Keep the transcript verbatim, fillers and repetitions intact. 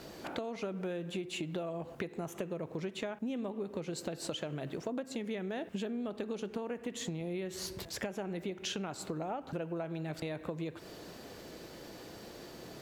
To, żeby dzieci do piętnastego roku życia nie mogły korzystać z social mediów. Obecnie wiemy, że mimo tego, że teoretycznie jest wskazany wiek trzynastu lat w regulaminach jako wiek